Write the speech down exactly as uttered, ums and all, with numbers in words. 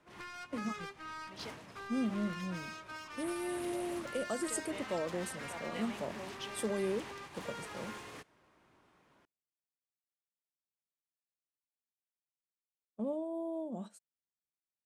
はいはい。召し上がってくだうんうさい。んうん。へえ、え、味付けとかはどうするんですか？なんか、醤油とかですか？ああ、あ、